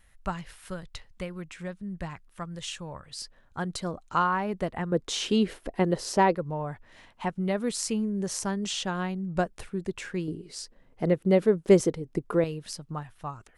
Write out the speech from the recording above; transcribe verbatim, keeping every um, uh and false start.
By foot they were driven back from the shores, until I that am a chief and a sagamore have never seen the sun shine but through the trees, and have never visited the graves of my fathers.